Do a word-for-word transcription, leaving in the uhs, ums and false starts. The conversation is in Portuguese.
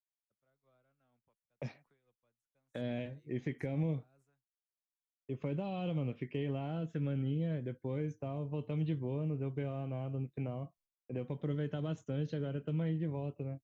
Pra agora não, pode ficar tranquilo, pode descansar É, aí, e curtir sua ficamos. casa. E foi da hora, mano. Fiquei lá semaninha, e depois tal, voltamos de boa, não deu B O nada no final. Deu pra aproveitar bastante, agora estamos aí de volta, né?